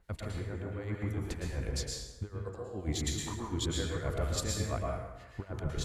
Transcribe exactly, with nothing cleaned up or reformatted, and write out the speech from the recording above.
After getting underway within ten minutes, there are always two crews of aircraft on standby. Rapid